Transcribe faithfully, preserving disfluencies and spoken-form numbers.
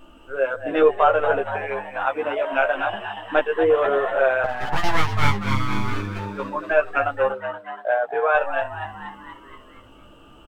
நினைவு பாடல்களுக்கு அபிநயம், நடனம், மற்றது ஒரு முன்னர் நடந்த ஒரு விவாரண